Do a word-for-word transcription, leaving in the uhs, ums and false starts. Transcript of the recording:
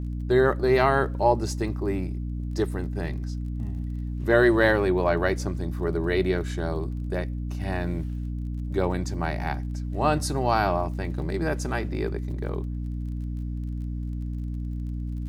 They're, they are all distinctly different things. Mm. Very rarely will I write something for the radio show that can go into my act. Once in a while I'll think, oh, maybe that's an idea that can go.